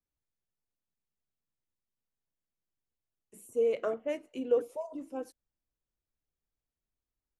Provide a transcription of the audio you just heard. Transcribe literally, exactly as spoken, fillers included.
C'est en fait, ils le font du façon.